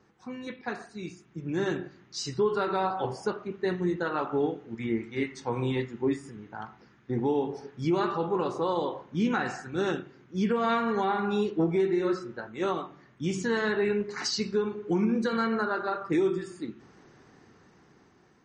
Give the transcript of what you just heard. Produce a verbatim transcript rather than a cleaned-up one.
확립할 수 있는 지도자가 없었기 때문이다라고 우리에게 정의해주고 있습니다. 그리고 이와 더불어서 이 말씀은 이러한 왕이 오게 되어진다면 이스라엘은 다시금 온전한 나라가 되어질 수 있다.